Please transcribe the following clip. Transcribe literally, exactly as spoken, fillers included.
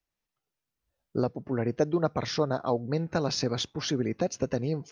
La popularitat d'una persona augmenta les seves possibilitats de tenir influència.